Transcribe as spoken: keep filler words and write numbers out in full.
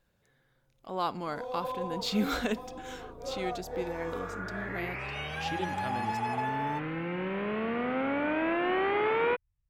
a lot more often than she would. She would just be there to listen to me rant. She didn't come in this